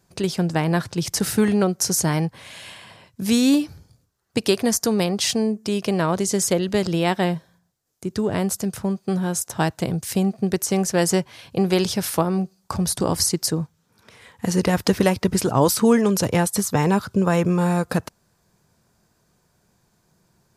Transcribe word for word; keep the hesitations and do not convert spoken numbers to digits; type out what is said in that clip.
und weihnachtlich zu fühlen und zu sein. Wie begegnest du Menschen, die genau diese selbe Leere, die du einst empfunden hast, heute empfinden, beziehungsweise in welcher Form kommst du auf sie zu? Also ich darf da vielleicht ein bisschen ausholen. Unser erstes Weihnachten war eben